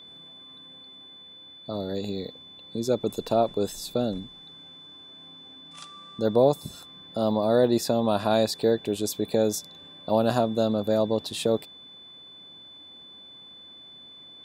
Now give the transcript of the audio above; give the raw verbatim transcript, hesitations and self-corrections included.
Oh, right here. He's up at the top with Sven. They're both um, already some of my highest characters just because I want to have them available to showcase.